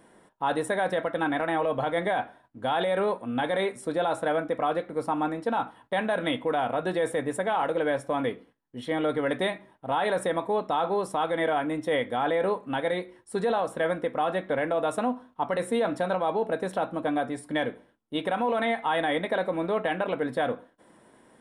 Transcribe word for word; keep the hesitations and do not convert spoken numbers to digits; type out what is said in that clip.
ఆ దిశగా చేపట్టిన నిర్ణయంలో భాగంగా గాలేరు నగరి సుజల స్రవంతి ప్రాజెక్టుకు సంబంధించిన టెండర్ని కూడా రద్దు చేసే దిశగా అడుగులు వేస్తోంది. విషయంలోకి వెళితే రాయలసీమకు తాగు సాగునీరు అందించే గాలేరు నగరి సుజల స్రవంతి ప్రాజెక్టు రెండో దశను అప్పటి సీఎం చంద్రబాబు ప్రతిష్టాత్మకంగా తీసుకున్నారు. ఈ క్రమంలోనే ఆయన ఎన్నికలకు ముందు టెండర్లు పిలిచారు.